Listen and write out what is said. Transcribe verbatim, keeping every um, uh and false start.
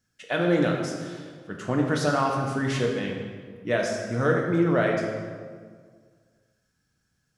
M M A Nugs for twenty percent off and free shipping. Yes, you heard me right.